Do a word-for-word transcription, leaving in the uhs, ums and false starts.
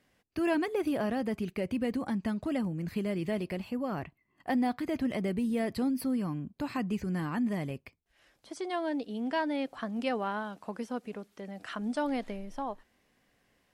ترى ما الذي أرادت الكاتبة أن تنقله من خلال ذلك الحوار؟ الناقدة الأدبية جون سو يونغ تحدثنا عن ذلك. 최진영은 인간의 관계와 거기서 비롯되는 감정에 대해서